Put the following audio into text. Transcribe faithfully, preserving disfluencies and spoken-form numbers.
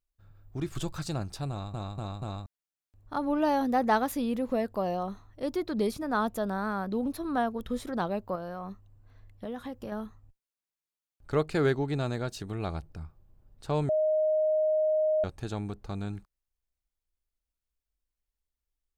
우리 부족하진 않잖아. 나, 나, 나. 아 몰라요. 난 나가서 일을 구할 거예요. 애들도 넷이나 나왔잖아. 농촌 말고 도시로 나갈 거예요. 연락할게요. 그렇게 외국인 아내가 집을 나갔다. 처음 몇 해 전부터는